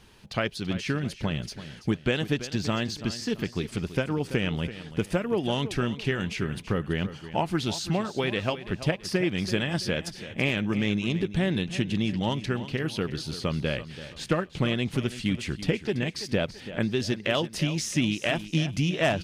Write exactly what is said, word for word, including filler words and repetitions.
types of insurance plans, with benefits designed specifically for the federal family. The Federal Long-Term Care Insurance Program offers a smart way to help protect savings and assets and remain independent should you need long-term care services someday. Start planning for the future. Take the next step and visit L T C F E D S